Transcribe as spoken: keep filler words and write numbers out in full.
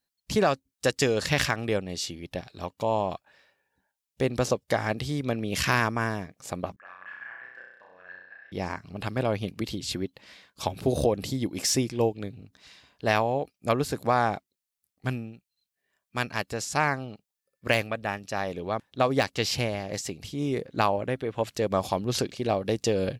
ที่เราจะเจอแค่ครั้งเดียวในชีวิตอะแล้วก็เป็นประสบการณ์ที่มันมีค่ามากสำหรับเราอย่างมันทำให้เราเห็นวิถีชีวิตของผู้คนที่อยู่อีกซีกโลกนึงแล้วเรารู้สึกว่ามันมันอาจจะสร้างแรงบันดาลใจหรือว่าเราอยากจะแชร์สิ่งที่เราได้ไปพบเจอมาความรู้สึกที่เราได้เจอ